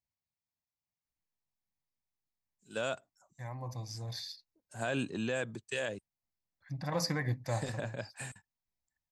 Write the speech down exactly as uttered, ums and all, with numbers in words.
لا. يا عم ما تهزرش. هل اللاعب بتاعي؟ انت خلاص كده جبتها خلاص.